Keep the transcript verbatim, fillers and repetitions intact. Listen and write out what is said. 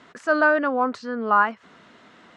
Salona wanted in life.